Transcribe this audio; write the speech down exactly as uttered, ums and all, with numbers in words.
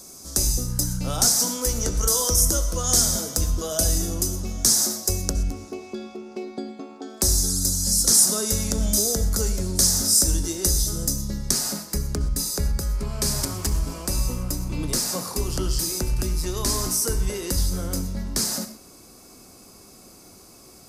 от уныния просто погибаю. Со своей мукою сердечной мне, похоже, жить придется вечно.